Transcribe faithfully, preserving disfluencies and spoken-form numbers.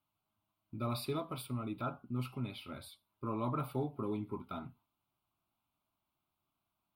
De la seva personalitat no es coneix res, però l'obra fou prou important.